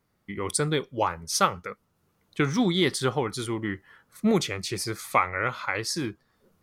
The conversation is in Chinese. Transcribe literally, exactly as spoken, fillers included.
有针对晚上的就入夜之后的自助率，目前其实反而还是